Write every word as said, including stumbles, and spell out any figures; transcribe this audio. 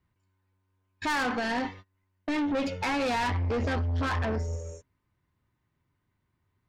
However, Pembridge area is a part of